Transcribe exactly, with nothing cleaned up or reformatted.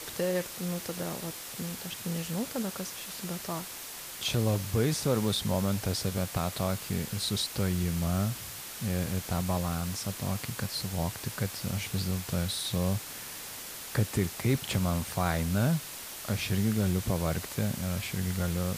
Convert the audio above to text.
Taip, nu tada, vat, nu, aš nežinau tada, kas aš esu be to. Čia labai svarbus momentas apie tą tokį sustojimą ir, ir tą balansą tokį, kad suvokti, kad aš vis dėlto esu, kad ir kaip čia man faina, aš irgi galiu pavargti ir aš irgi galiu